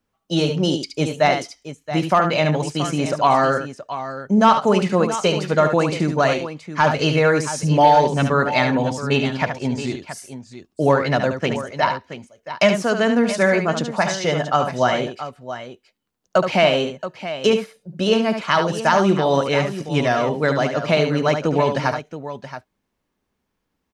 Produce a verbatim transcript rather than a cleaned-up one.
ignite is that the farmed animal species are not going to go extinct, but are going to like have a very small number of animals maybe kept in zoos or in other things like that. And so then there's very much a question of like, okay, okay, if being a cow is valuable, if, you know, we're like, okay, we like the world to have